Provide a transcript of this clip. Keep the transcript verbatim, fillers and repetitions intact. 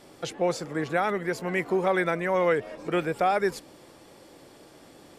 Naš posjet Ližnjanu gdje smo mi kuhali na njoj brudetadic.